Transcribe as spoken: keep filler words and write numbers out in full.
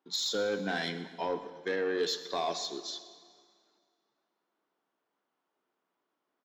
and surname of various classes.